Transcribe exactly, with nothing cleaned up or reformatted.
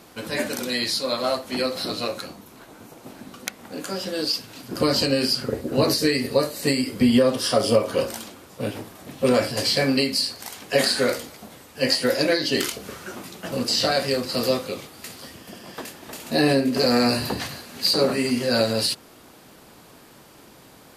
Protect the Bnei Yisrael out beyond Chazaka. The question is, the question is, what's the what's the beyond Chazaka? What Hashem needs extra extra energy. Well, it's shy of beyond Chazaka. And uh, so the uh,